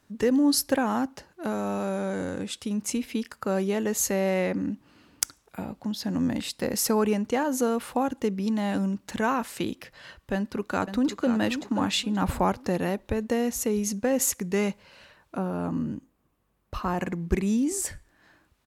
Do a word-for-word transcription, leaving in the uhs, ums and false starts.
demonstrat uh, științific că ele se, uh, cum se numește, se orientează foarte bine în trafic, pentru că atunci pentru când că mergi atunci cu mașina foarte repede, se izbesc de uh, parbriz,